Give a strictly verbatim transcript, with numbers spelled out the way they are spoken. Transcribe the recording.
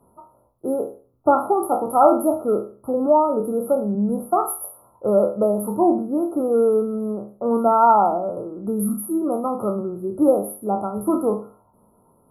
Et par contre, à contrario de dire que pour moi le téléphone est néfaste, euh, ben faut pas oublier que euh, on a euh, des outils maintenant comme le G P S, l'appareil photo.